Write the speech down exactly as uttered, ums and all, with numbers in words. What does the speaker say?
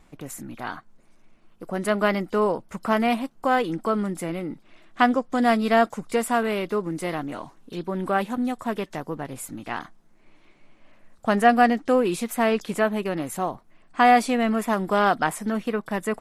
밝혔습니다. 권 장관은 또 북한의 핵과 인권 문제는 한국뿐 아니라 국제사회에도 문제라며 일본과 협력하겠다고 말했습니다. 권 장관은 또 이십사일 기자회견에서 하야시 외무상과 마스노 히로카즈